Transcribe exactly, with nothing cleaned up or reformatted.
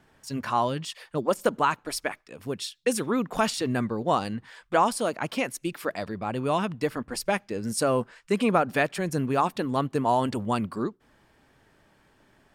in college? You know, what's the Black perspective? Which is a rude question, number one, but also like I can't speak for everybody. We all have different perspectives. And so thinking about veterans, and we often lump them all into one group.